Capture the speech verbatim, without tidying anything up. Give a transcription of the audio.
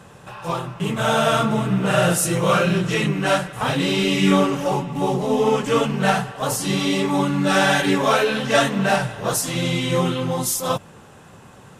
إمام الناس والجنة علي حبه جنة قسيم النار والجنة وصي المصطفى